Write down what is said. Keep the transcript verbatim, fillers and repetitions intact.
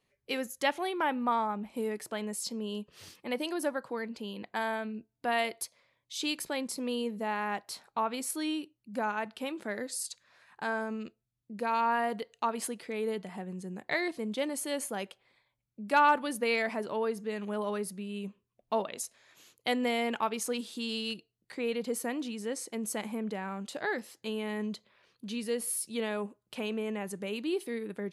it was definitely my mom who explained this to me, and I think it was over quarantine. Um, but she explained to me that obviously God came first. Um, God obviously created the heavens and the earth in Genesis. Like, God was there, has always been, will always be, always. And then obviously he created his son Jesus and sent him down to earth. And Jesus, you know, came in as a baby through the Virgin